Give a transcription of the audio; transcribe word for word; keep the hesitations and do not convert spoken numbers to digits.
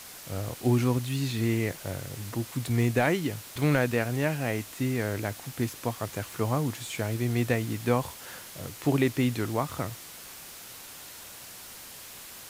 Euh, aujourd'hui, j'ai euh, beaucoup de médailles, dont la dernière a été euh, la Coupe Espoir Interflora, où je suis arrivé médaillé d'or euh, pour les Pays de Loire.